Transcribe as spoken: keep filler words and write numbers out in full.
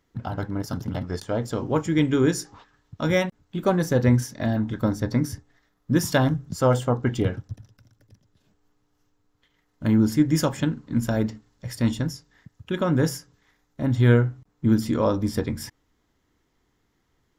our document is something like this, right? So what you can do is, again, click on your settings and click on settings. This time search for prettier. Now you will see this option inside extensions. Click on this and here you will see all these settings.